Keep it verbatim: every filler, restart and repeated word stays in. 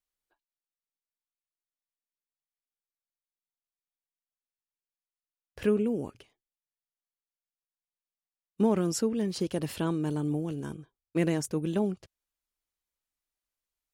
Prolog. Morgonsolen kikade fram mellan molnen medan jag stod långt